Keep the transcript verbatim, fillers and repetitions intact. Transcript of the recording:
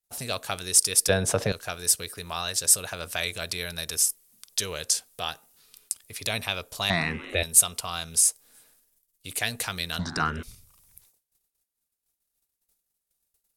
I think I'll cover this distance. I think I'll cover this weekly mileage. I sort of have a vague idea and they just do it. But if you don't have a plan, then sometimes you can come in underdone.